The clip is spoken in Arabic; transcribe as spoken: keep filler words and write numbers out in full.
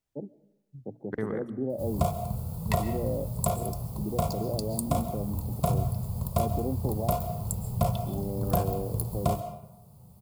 كانت كانت تغييرات كبيرة أوي، كبيرة كبيرة بطريقة يعني أنت مش متخيل. كانت دورين فوق بعض وفاينل